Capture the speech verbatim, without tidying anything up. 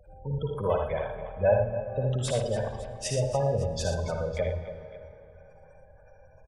untuk keluarga, dan tentu saja siapa yang bisa mengabaikan